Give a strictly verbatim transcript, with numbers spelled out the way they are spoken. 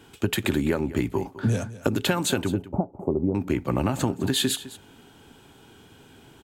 particularly young people. Yeah. And the town centre was packed full of young people, and I thought, well, this is